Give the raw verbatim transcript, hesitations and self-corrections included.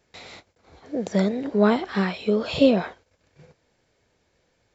Then why are you here?